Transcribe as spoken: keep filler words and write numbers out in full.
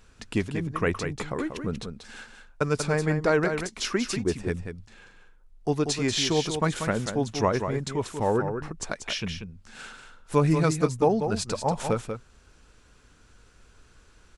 to give him great encouragement, and that I am in direct treaty with him, or that he is sure that my friends will drive me into a foreign protection, for he has the boldness to offer